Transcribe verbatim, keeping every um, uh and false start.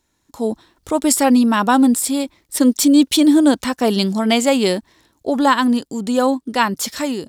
खौ प्रफेसारनि माबा मोनसे सोंथिनि फिन होनो थाखाय लिंहरनाय जायो, अब्ला आंनि उदैयाव गान्थि खायो।